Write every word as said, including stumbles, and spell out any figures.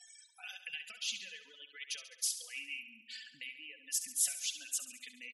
Uh, and I thought she did a really great job explaining maybe a misconception that somebody could make